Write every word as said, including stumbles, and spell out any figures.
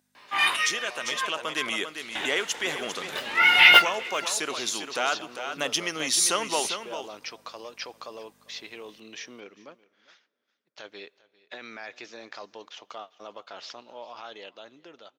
Diretamente pela pandemia. E aí eu te pergunto, André, qual pode ser o resultado na diminuição do alçapı? Alan çok kala, çok kalabalık bir şehir olduğunu düşünmüyorum ben. Tabii en merkezin en kalabalık sokağına bakarsan o her yerde aynıdır da.